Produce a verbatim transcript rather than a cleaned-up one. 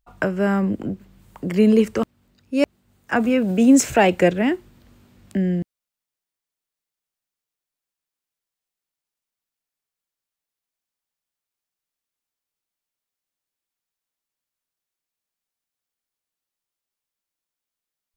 Green leaf तो ये अब ये बीन्स फ्राई कर रहे हैं।